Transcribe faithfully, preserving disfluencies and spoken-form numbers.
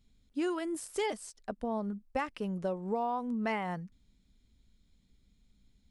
You insist upon backing the wrong man.